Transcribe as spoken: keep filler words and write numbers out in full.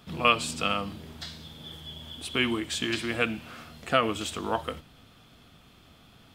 Last um, Speed Week series we had, the car was just a rocket.